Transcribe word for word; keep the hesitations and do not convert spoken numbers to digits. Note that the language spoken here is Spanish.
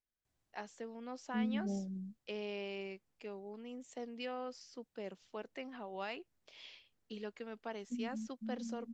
Hace unos años No. eh, que hubo un incendio súper fuerte en Hawái y lo que me parecía súper